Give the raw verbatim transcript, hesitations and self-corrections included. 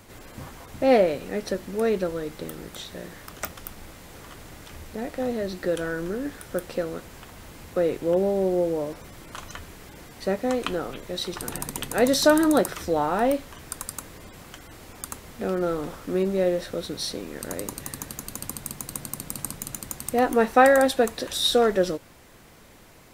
Hey, I took way delayed damage there. That guy has good armor for killing. Wait, whoa, whoa, whoa, whoa, whoa. Is that guy? No, I guess he's not hacking. I just saw him, like, fly. I don't know. Maybe I just wasn't seeing it right. Yeah, my fire aspect sword does a